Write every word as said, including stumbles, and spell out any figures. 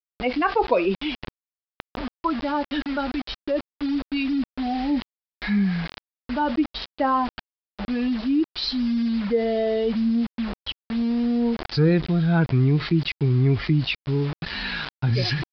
Nech na pokoji. Podáte babičce pudinku. Babička brzy přijde, ňufíčku. Co je pořád ňufíčku, ňufíčku?